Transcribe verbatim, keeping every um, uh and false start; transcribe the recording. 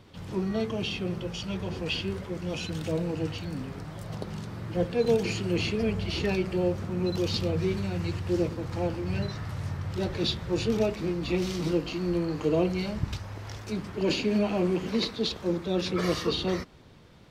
wspólnego świątecznego posiłku w naszym domu rodzinnym. Dlatego przynosimy dzisiaj do błogosławienia niektóre pokarmy, jakie spożywać będziemy w rodzinnym gronie i prosimy, aby Chrystus obdarzył nasze serce